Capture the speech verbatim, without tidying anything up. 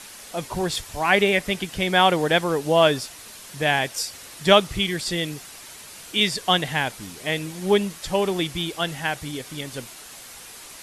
of course, Friday, I think it came out, or whatever it was, that Doug Peterson is unhappy and wouldn't totally be unhappy if he ends up